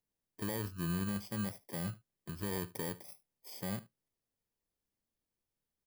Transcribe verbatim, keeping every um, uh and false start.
Place de Moulin Saint-Martin, zéro quatre, cent